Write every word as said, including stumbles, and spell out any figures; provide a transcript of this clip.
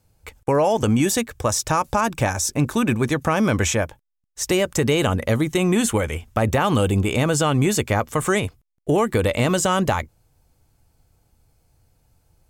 for all the music plus top podcasts included with your Prime membership. Stay up to date on everything newsworthy by downloading the Amazon Music app for free or go to amazon dot com.